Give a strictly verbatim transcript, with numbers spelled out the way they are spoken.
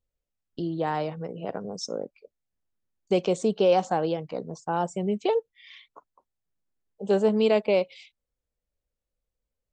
Y ya ellas me dijeron eso de que, de que sí, que ellas sabían que él me estaba haciendo infiel. Entonces mira que